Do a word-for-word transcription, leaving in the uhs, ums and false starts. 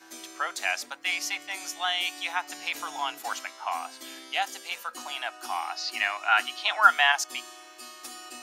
to protest, but they say things like you have to pay for law enforcement costs, you have to pay for cleanup costs, you know, uh, you can't wear a mask be